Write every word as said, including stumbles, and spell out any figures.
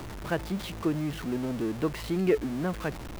pratique connue sous le nom de doxing, une infraction